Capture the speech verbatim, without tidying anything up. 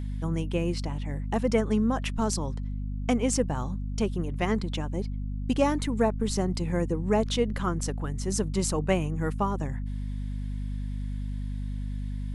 only gazed at her, evidently much puzzled, and Isabel, taking advantage of it, began to represent to her the wretched consequences of disobeying her father.